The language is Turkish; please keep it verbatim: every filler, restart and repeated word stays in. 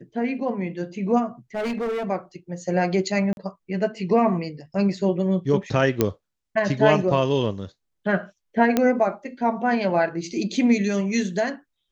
Taygo muydu? Tiguan, Taygo'ya baktık mesela geçen gün ya da Tiguan mıydı? Hangisi olduğunu unuttum. Yok Taygo. Ha, Tiguan Taygo. pahalı olanı. Ha, Taygo'ya baktık, kampanya vardı işte iki milyon yüzden